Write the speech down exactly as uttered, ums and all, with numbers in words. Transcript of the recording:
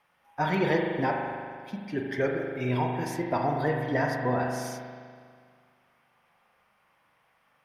Harry Redknapp quitte le club et est remplacé par André Villas-Boas.